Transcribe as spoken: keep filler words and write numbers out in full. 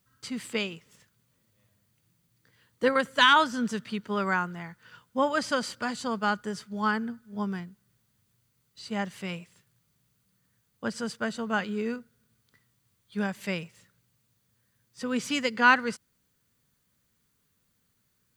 to faith. There were thousands of people around there. What was so special about this one woman? She had faith. What's so special about you? You have faith. So we see that God